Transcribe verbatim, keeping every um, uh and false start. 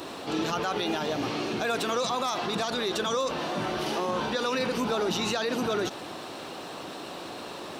ဒီဟာသားပညာရမှာအဲ့တော့ကျွန်တော်တို့အောက်ကမိသားစုတွေကျွန်တော်တို့ဟိုပြက်လုံးလေးတစ်ခုပြောလို့ရည်စရာလေးတစ်ခုပြောလို့